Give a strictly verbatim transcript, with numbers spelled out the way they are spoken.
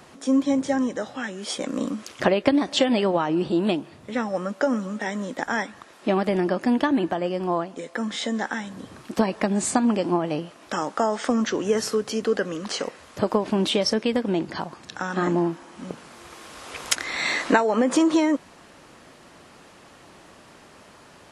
今天將你的話語顯明，求你今日將你嘅話語顯明，讓我們更明白你的愛，讓我哋能夠更加明白你嘅愛，也更深的愛你，都係更深嘅愛你。禱告奉主耶穌基督的名求，禱告奉主耶穌基督嘅名求，阿門。嗯，那我們今天